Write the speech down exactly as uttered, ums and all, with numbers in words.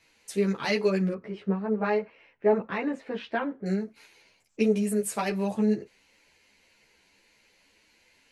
was wir im Allgäu möglich machen, weil wir haben eines verstanden in diesen zwei Wochen.